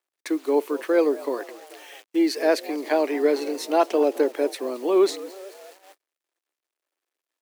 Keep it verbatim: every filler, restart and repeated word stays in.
to Gopher Trailer Court. He's asking county residents not to let their pets run loose,